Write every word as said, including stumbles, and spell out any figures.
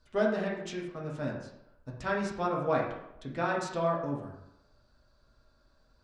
Spread the handkerchief on the fence, a tiny spot of white to guide star over.